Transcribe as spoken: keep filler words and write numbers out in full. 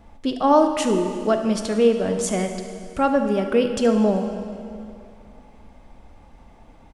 Be all true what Mister Raeburn said, probably a great deal more.